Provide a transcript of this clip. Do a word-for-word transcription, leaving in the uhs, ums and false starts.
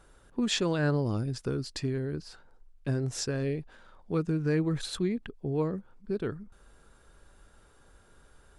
Who shall analyze those tears and say whether they were sweet or bitter?